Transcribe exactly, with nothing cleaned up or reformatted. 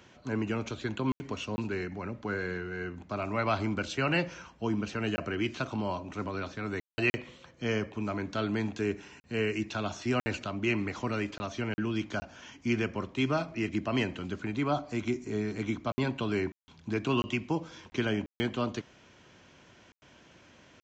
El millón ochocientos mil pues son de, bueno, pues para nuevas inversiones o inversiones ya previstas como remodelaciones de calle, eh, fundamentalmente eh, instalaciones también, mejora de instalaciones lúdicas y deportivas y equipamiento. En definitiva, equi- eh, equipamiento de, de todo tipo que el Ayuntamiento antes